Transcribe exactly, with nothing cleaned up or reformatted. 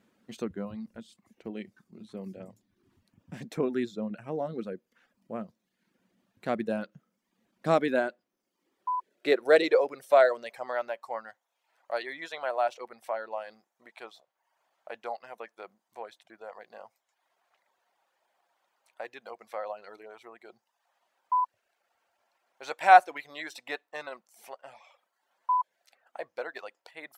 You're still going? I just totally was zoned out. I totally zoned out. How long was I? Wow. Copy that. Copy that. Get ready to open fire when they come around that corner. Alright, you're using my last open fire line because I don't have like the voice to do that right now. I did an open fire line earlier. That was really good. There's a path that we can use to get in and... Fl- oh. I better get like paid